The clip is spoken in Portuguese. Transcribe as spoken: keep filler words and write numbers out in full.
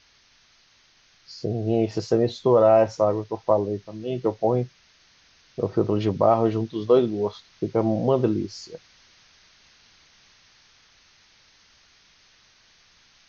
Sim, e se você misturar essa água que eu falei também, que eu ponho no filtro de barro, junto os dois gostos. Fica uma delícia.